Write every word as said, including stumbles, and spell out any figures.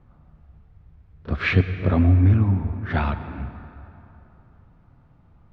To vše pro mou milou žádný.